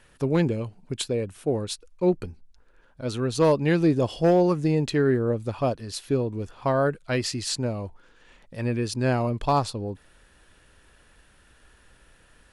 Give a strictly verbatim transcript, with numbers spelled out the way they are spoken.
The window, which they had forced, opened. As a result, nearly the whole of the interior of the hut is filled with hard, icy snow, and it is now impossible